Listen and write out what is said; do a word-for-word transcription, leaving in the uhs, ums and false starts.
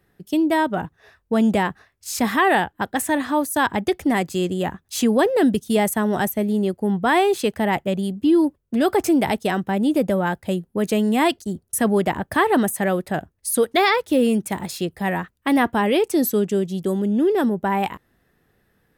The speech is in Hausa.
Bikin Durbar, wanda shahara a ƙasar Hausa a duk Najeriya. Shi wannan biki ya samo asali ne gun bayan shekara ɗari biyu lokacin da ake amfani da dawakai wajen yaƙi saboda a kare masarautar. So ɗaya ake yin ta a shekara. Ana faretin sojoji domin nuna mubaya'a.